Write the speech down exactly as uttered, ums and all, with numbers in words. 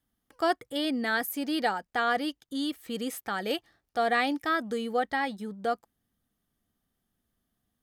शौकत ए नासिरी र तारिक इ फिरिस्ताले तराइनका दुईवटा युद्धक